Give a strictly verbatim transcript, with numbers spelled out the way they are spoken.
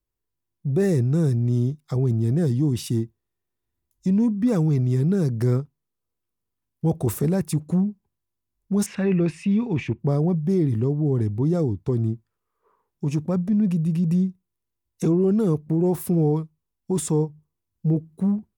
bẹ́ẹ̀ náà ni àwọn ènìyàn náà yóò ṣe. Inú bí àwọn ènìyàn náà gan, wọn kò fẹ́ láti kú. Wọ́n sáré lọ sí òṣùpá, wọ́n béèrè lọ́wọ́ rẹ̀ bóyá òótọ́ ni. Òṣùpá bínú gidigidi. Ehoro náà purọ́ fún ọ. Ó sọ, mo kú